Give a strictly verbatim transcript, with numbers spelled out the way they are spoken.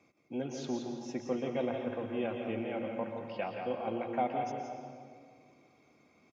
Nel sud si collega la ferrovia Atene-Aeroporto Kiato alla Carles